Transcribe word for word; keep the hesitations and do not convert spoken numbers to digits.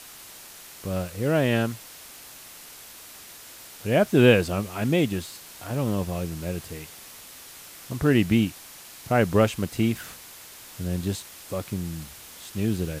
But here I am. But after this, I'm, I may just, I don't know if I'll even meditate. I'm pretty beat. Probably brush my teeth and then just fucking snooze it, I